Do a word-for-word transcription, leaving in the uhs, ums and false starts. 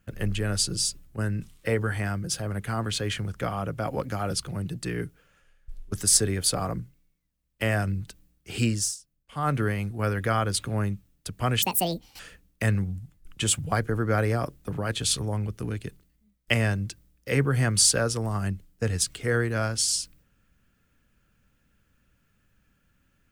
in Genesis when Abraham is having a conversation with God about what God is going to do with the city of Sodom. And he's pondering whether God is going to punish that city and just wipe everybody out, the righteous along with the wicked. And Abraham says a line that has carried us